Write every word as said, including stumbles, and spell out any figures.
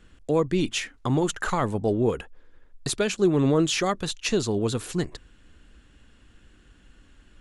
or beech, a most carvable wood, especially when one's sharpest chisel was a flint.